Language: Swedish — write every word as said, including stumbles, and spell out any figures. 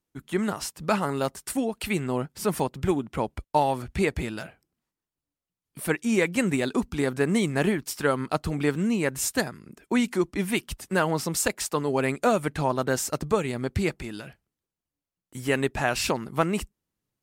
sjukgymnast behandlat två kvinnor som fått blodpropp av p-piller. För egen del upplevde Nina Rutström att hon blev nedstämd och gick upp i vikt när hon som sextonåring övertalades att börja med p-piller. Jenny Persson var nitton